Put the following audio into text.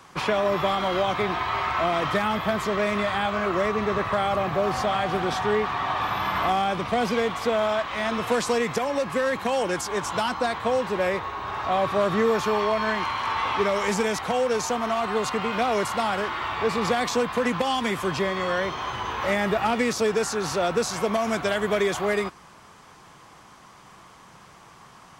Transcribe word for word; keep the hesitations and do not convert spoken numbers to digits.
Michelle Obama walking uh, down Pennsylvania Avenue, waving to the crowd on both sides of the street. Uh, the president uh, and the First Lady don't look very cold. It's, it's not that cold today. Uh, for our viewers who are wondering, you know, is it as cold as some inaugurals could be? No, it's not. It, this is actually pretty balmy for January. And obviously, this is, uh, this is the moment that everybody is waiting